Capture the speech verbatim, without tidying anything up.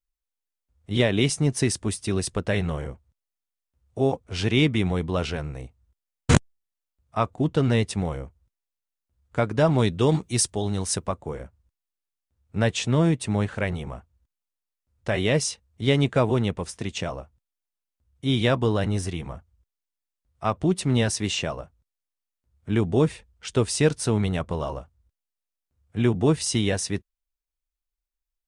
Я лестницей спустилась потайною. О, жребий мой блаженный! Окутанная тьмою, когда мой дом исполнился покоя, ночною тьмой хранимо. Таясь, я никого не повстречала, и я была незрима, а путь мне освещала любовь, что в сердце у меня пылала. Любовь сия свят.